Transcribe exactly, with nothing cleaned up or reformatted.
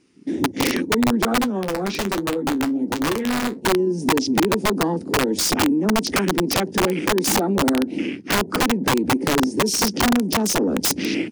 When you're driving on Washington Road, you're like, where is this beautiful golf course? I know it's got to be tucked away here somewhere. How could it be? Because this is kind of desolate.